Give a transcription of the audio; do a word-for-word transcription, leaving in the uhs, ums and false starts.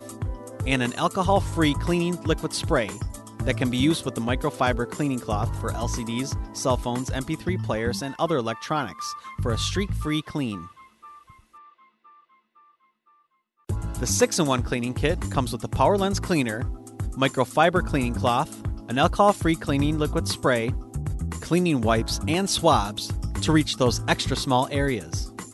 and an alcohol-free cleaning liquid spray that can be used with the microfiber cleaning cloth for L C Ds, cell phones, M P three players, and other electronics for a streak-free clean. The six in one cleaning kit comes with the Power Lens cleaner, microfiber cleaning cloth, an alcohol-free cleaning liquid spray, cleaning wipes, and swabs to reach those extra small areas.